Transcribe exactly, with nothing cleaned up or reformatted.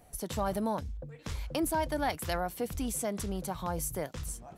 to try them on. Inside the legs, there are fifty centimeter high stilts.